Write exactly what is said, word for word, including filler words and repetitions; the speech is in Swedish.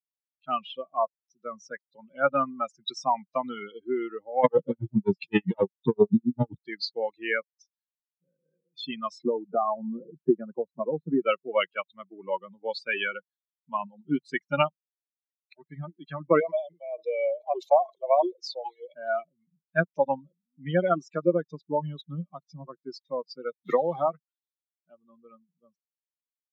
kanske att den sektorn är den mest intressanta nu. Hur har krigat och motivsvaghet, Kinas slowdown, stigande kostnader och så vidare påverkat de här bolagen, och vad säger man om utsikterna? Och vi, kan, vi kan börja med, med Alfa Laval som ju är ett av de mer älskade verkstadsbolagen just nu. Aktien har faktiskt klarat sig rätt bra här, även under den, den